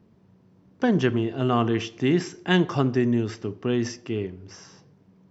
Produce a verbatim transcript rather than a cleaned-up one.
Benjamin acknowledged this and continues to play games